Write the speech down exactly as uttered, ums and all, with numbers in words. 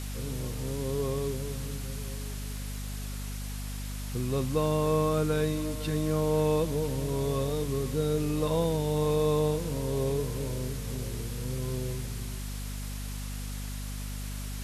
صلى الله عليك يا عبد الله